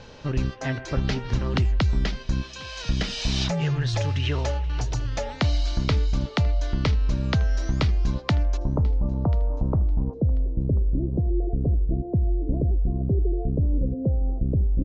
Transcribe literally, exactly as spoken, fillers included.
and Pradeep Dhanori. Human Studio.